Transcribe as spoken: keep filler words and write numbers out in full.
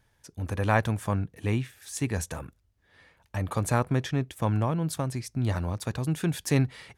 unter der Leitung von Leif Segerstam. Ein Konzertmitschnitt vom neunundzwanzigsten Januar zweitausendfünfzehn